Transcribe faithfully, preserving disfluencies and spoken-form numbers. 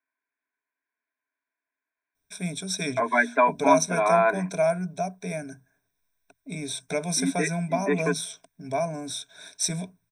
Frente, ou seja, Ela vai estar o ao braço vai estar ao contrário. contrário da perna. Isso, para você E de fazer um e deixa eu balanço, um balanço. Se vo